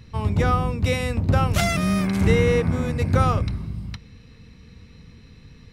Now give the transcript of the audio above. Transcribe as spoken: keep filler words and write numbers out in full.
四元豚デブ猫